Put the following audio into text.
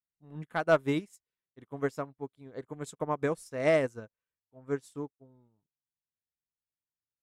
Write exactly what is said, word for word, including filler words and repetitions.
um de cada vez. Ele conversava um pouquinho, ele conversou com a Mabel César, conversou com